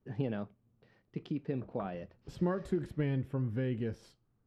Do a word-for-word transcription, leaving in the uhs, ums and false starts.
you know, to keep him quiet. Smart to expand from Vegas